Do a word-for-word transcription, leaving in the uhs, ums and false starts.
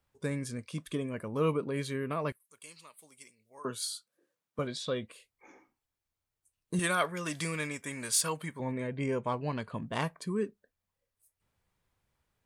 things, and it keeps getting like a little bit lazier. Not like the game's not fully getting worse, but it's like you're not really doing anything to sell people on the idea of I want to come back to it.